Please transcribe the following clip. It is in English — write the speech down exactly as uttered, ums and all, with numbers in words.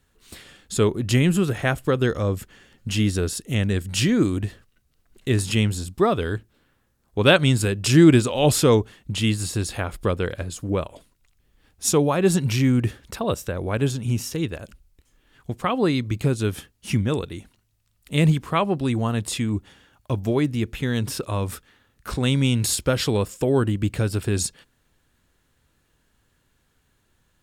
So James was a half-brother of Jesus, and if Jude is James's brother, well, that means that Jude is also Jesus' half-brother as well. So why doesn't Jude tell us that? Why doesn't he say that? Well, probably because of humility. And he probably wanted to avoid the appearance of claiming special authority because of his